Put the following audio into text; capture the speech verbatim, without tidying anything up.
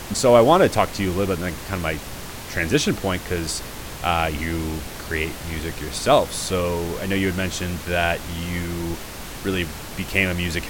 And so I want to talk to you a little bit, like kind of my transition point, because uh, you create music yourself. So I know you had mentioned that you really became a music